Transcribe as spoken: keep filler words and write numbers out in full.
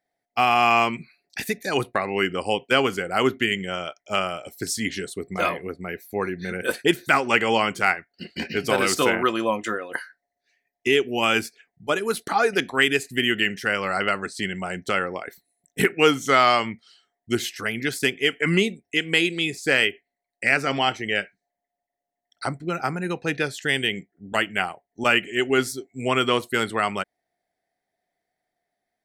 Um, I think that was probably the whole. That was it. I was being uh, uh facetious with my oh. with my forty minute. It felt like a long time. It's all I was still saying. A really long trailer. It was, but it was probably the greatest video game trailer I've ever seen in my entire life. It was um the strangest thing. It, it made it made me say, as I'm watching it, I'm gonna I'm gonna go play Death Stranding right now. Like, it was one of those feelings where I'm like,